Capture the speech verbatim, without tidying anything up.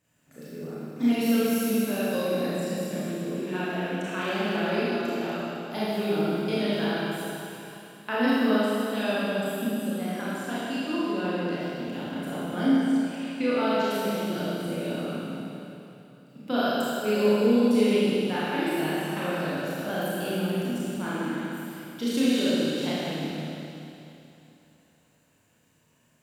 Good one. I know you're still super organized for some people who have their entire diary plotted out every month in advance. And of course, there are more seats on their pants type people, who I would definitely count myself amongst, who are just making up as they go along. But we are all doing that process, however it looks for us, in emergency planning apps, just to ensure that we can check everything.